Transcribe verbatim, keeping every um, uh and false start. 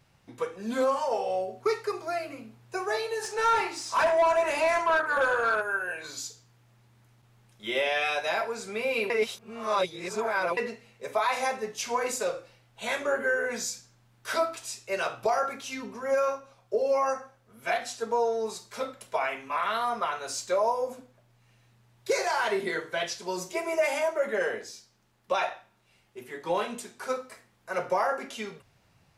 But no! Quit complaining! The rain is nice! I wanted hamburgers! Yeah, that was me. If I had the choice of hamburgers cooked in a barbecue grill or vegetables cooked by Mom on the stove, get out of here, vegetables! Give me the hamburgers! But if you're going to cook on a barbecue,